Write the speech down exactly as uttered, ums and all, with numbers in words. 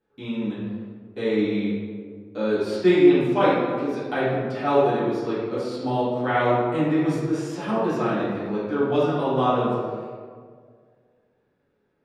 in a a stadium fight because I could tell that it was, like, a small crowd, and it was the sound design, I think, like, there wasn't a lot of